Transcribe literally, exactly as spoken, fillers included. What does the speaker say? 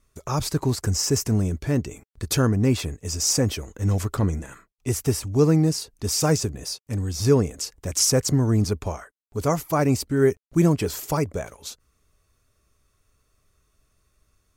The obstacles consistently impending, determination is essential in overcoming them. It's this willingness, decisiveness, and resilience that sets Marines apart. With our fighting spirit, we don't just fight battles.